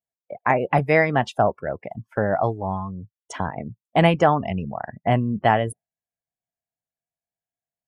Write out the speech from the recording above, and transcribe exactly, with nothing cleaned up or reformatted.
I, I very much felt broken for a long time, and I don't anymore. And that is